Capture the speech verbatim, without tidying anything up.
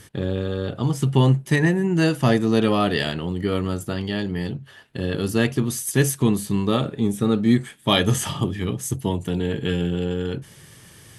Ee, ama spontanenin de faydaları var yani onu görmezden gelmeyelim. Ee, özellikle bu stres konusunda insana büyük fayda sağlıyor spontane.